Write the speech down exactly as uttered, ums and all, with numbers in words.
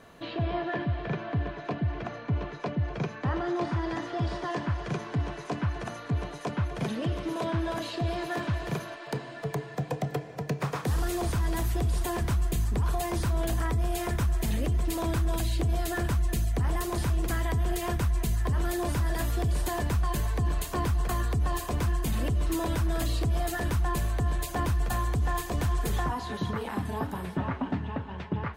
Me atrapan.